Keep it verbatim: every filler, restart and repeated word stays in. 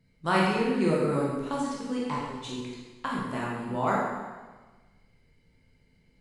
My dear, you are growing positively apple-cheeked. I know that you are.